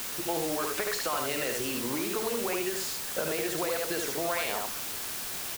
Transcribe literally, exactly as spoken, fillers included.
People who were fixed on him as he regally made his, uh, made his way up this ramp.